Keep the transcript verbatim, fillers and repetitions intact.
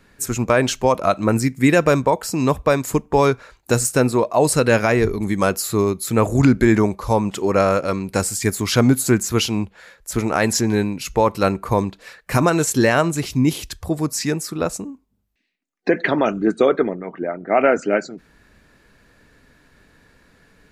zwischen beiden Sportarten. Man sieht weder beim Boxen noch beim Football, dass es dann so außer der Reihe irgendwie mal zu, zu einer Rudelbildung kommt oder ähm, dass es jetzt so Scharmützel zwischen, zwischen einzelnen Sportlern kommt. Kann man es lernen, sich nicht provozieren zu lassen? Das kann man, das sollte man noch lernen, gerade als Leistung.